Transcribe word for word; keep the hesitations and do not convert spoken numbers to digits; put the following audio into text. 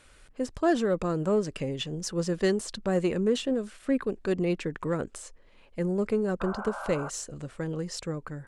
His pleasure upon those occasions was evinced by the emission of frequent good-natured grunts in looking up into the face of the friendly stroker.